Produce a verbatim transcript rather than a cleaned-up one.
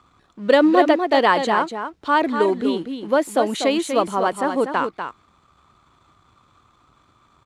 ब्रह्मदत्त राजा फार लोभी व संशयी स्वभावाचा होता.